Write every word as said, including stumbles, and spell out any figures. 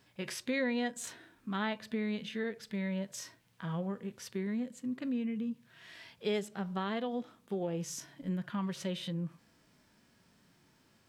experience, my experience, your experience, our experience in community, is a vital voice in the conversation